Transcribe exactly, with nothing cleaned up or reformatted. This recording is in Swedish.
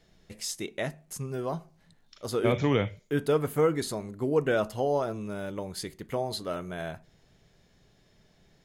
sextioett nu, va? Alltså, jag ut, tror det. Utöver Ferguson, går det att ha en långsiktig plan sådär med